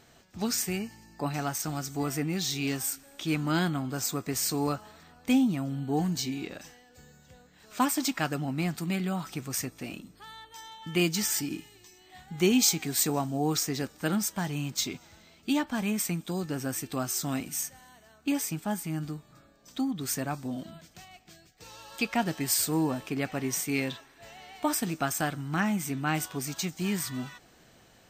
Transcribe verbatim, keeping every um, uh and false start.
Você, com relação às boas energias que emanam da sua pessoa, tenha um bom dia. Faça de cada momento o melhor que você tem. Dê de si. Deixe que o seu amor seja transparente e apareça em todas as situações. E assim fazendo, tudo será bom. Que cada pessoa que lhe aparecer possa lhe passar mais e mais positivismo.